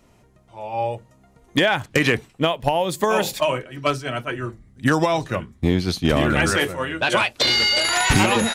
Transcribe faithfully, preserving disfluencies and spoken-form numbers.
Paul. Yeah, A J. No, Paul was first. Oh, oh you buzzed in. I thought you were. You're welcome. He was just yawning. Can I say it for you? That's yeah. right.